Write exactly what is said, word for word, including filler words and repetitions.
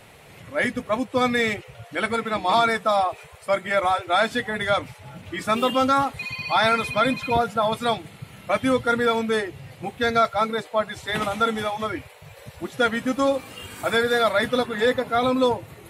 రైతు ప్రభుత్వాన్ని నెలకొల్పిన మహానేత స్వర్గీయ రాజశేఖర రెడ్డి గారు. ఈ సందర్భంగా ఆయనను స్మరించుకోవాల్సిన అవసరం ప్రతి ఒక్కరి మీద ఉంది. ముఖ్యంగా కాంగ్రెస్ పార్టీ శ్రేణులందరి మీద ఉన్నది. ఉచిత విద్యుత్, అదేవిధంగా రైతులకు ఏకకాలంలో